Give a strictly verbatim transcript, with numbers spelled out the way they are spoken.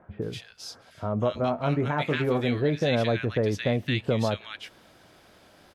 Um, but uh, on behalf of the organization, I'd like to say thank you so much